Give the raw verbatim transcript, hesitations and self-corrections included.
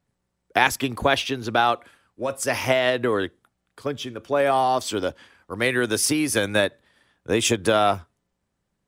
asking questions about what's ahead or clinching the playoffs or the remainder of the season, that they should uh,